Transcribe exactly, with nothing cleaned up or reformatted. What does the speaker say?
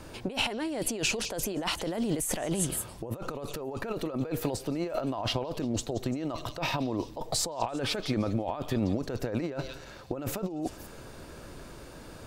بحماية شرطة الاحتلال الإسرائيلي. وذكرت وكالة الأنباء الفلسطينية أن عشرات المستوطنين اقتحموا الأقصى على شكل مجموعات متتالية ونفذوا